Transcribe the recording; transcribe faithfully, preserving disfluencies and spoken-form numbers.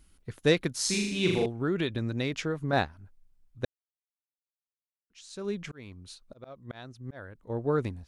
If they could see evil rooted in the nature of man, they would have silly dreams about man's merit or worthiness.